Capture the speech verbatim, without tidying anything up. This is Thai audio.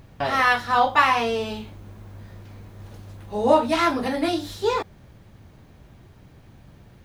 พาเขาไปโหยากเหมือนกันนะเนี่ยเฮี้ย